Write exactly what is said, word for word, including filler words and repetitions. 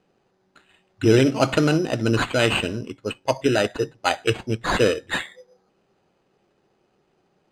During Ottoman administration, it was populated by ethnic Serbs.